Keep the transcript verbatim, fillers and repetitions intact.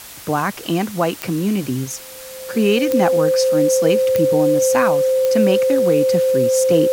Black and white communities created networks for enslaved people in the South to make their way to free states.